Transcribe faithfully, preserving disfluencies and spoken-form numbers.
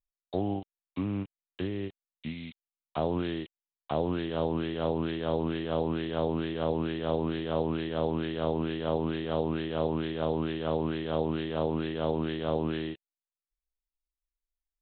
O, N, E, I, aue, aue, aue, aue, aue, aue, aue, aue, aue, aue, aue, aue, aue, aue, aue, aue, aue, aue, aue, aue, aue.